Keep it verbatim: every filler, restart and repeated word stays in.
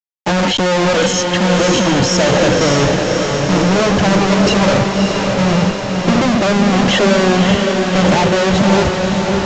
actual this transition of self-fulfilled is really complicated too. I think I'm actually an aberration